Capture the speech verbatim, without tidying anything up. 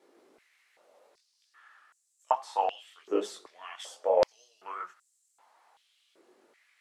That's all for this glass ball.